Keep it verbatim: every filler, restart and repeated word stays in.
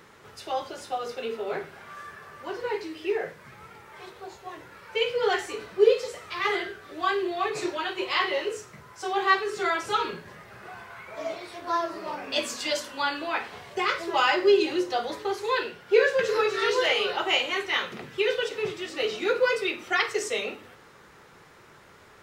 twelve plus twelve is twenty-four. What did I do here? eight plus one. Thank you, Alexi. We just added one more to one of the add-ins. So what happens to our sum? It's just one more. That's why we use doubles plus one. Here's what you're going to do today. Okay, hands down. Here's what you're going to do today. You're going to be practicing